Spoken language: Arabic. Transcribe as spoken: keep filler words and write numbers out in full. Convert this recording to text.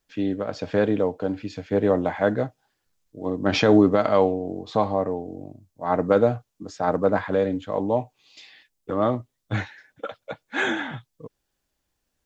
في بقى سفاري لو كان في سفاري ولا حاجة، ومشاوي بقى وسهر و... وعربدة، بس عربدة حلال إن شاء الله. تمام.